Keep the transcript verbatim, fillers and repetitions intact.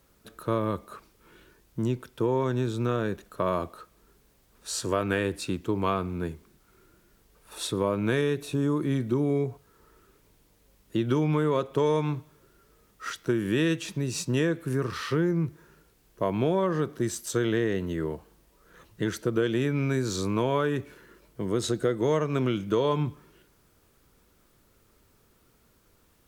Как? Никто не знает, как. В Сванетии туманной. В Сванетию иду и думаю о том, что вечный снег вершин поможет исцелению, и что долинный зной высокогорным льдом